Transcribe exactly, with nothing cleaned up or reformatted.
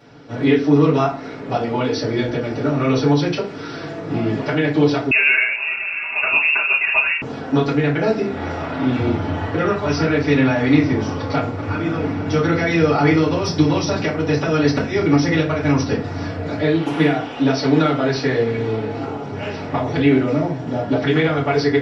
Y el fútbol va, va de goles, evidentemente, ¿no? No los hemos hecho. Y también estuvo esa... No termina en penalti. Y... Pero no, ¿cuál se refiere la de Vinicius? Claro. Ha habido, yo creo que ha habido, ha habido dos dudosas que ha protestado el estadio, que no sé qué le parecen a usted. Él, mira, la segunda me parece, vamos, de libro, ¿no? La, la primera me parece que